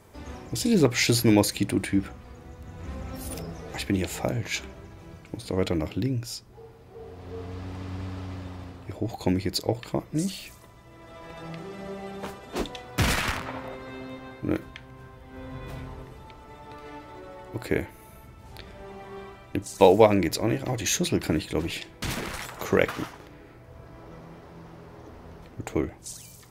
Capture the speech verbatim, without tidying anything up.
Was ist dieser beschissene Moskito-Typ? Ich bin hier falsch. Ich muss da weiter nach links. Hier hoch komme ich jetzt auch gerade nicht. Ne. Okay. Mit Bauwagen geht's auch nicht. Ah, die Schüssel kann ich, glaube ich, cracken. Toll.